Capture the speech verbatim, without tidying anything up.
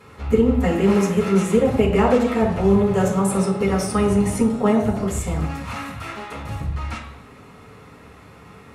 trinta, iremos reduzir a pegada de carbono das nossas operações em cinquenta por cento.